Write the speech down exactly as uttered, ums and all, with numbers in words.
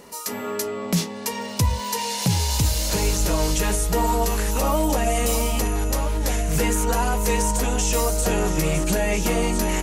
Please don't just walk away. This life is too short to be playing